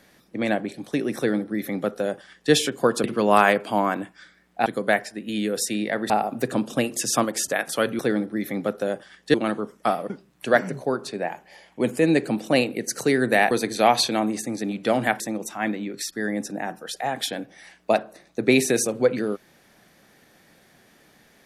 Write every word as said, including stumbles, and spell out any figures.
It may not be completely clear in the briefing, but the district courts rely upon, uh, to go back to the E E O C, every uh, the complaint to some extent. So I do clear in the briefing, but the did want to uh, direct the court to that. Within the complaint, it's clear that there was exhaustion on these things, and you don't have a single time that you experience an adverse action. But the basis of what you're